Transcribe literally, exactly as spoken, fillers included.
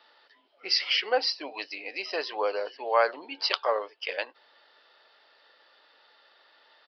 Isekcem-as tugdi di tazwara, tuɣal mi tt-iqreb kan.